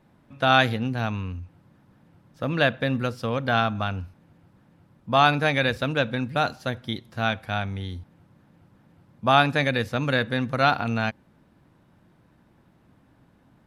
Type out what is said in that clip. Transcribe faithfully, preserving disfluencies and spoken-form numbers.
ตาเห็นธรรมสำเร็จเป็นพระโสดาบันบางท่านก็ได้สำเร็จเป็นพระสกิทาคามีบางท่านก็ได้สำเร็จเป็นพระอนา